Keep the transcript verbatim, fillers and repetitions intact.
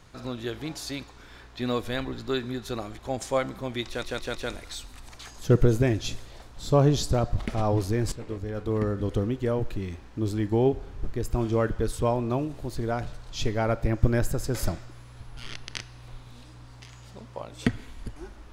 no dia vinte e cinco de novembro de dois mil e dezenove, conforme convite anexo. Senhor presidente, só registrar a ausência do vereador doutor Miguel, que nos ligou, por questão de ordem pessoal, não conseguirá chegar a tempo nesta sessão. Não pode.